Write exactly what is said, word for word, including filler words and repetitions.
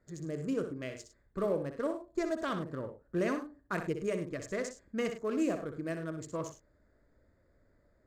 με δύο τιμές, προμετρό και μετάμετρο. Πλέον, αρκετοί ενοικιαστές με ευκολία προκειμένου να μισθώσουν